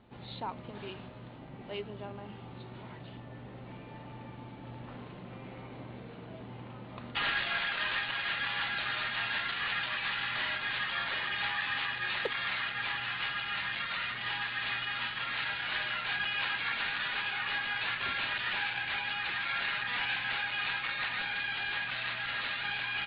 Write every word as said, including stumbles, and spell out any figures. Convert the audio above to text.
shop can be, ladies and gentlemen.